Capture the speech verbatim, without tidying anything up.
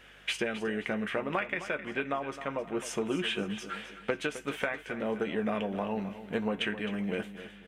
understand where you're coming from. And like I said, we didn't always come up with solutions, but just the fact to know that you're not alone in what you're dealing with.